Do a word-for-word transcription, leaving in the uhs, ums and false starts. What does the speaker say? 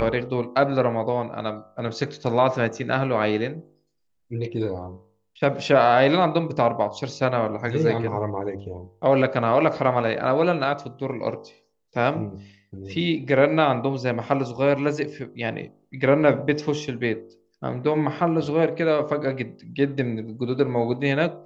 الصواريخ دول قبل رمضان انا انا مسكت طلعت ميتين اهله عيلين. ليه كده يا عم؟ شاب شا... عيلين عندهم بتاع اربعتاشر سنه ولا حاجه ليه يا زي عم، كده. حرام عليك يا عم. اقول لك انا هقول لك حرام عليا. انا اولا قاعد في الدور الارضي، تمام. مم. مم. في جيراننا عندهم زي محل صغير لازق في، يعني جيراننا في بيت في وش البيت عندهم محل صغير كده. فجأة جد جد من الجدود الموجودين هناك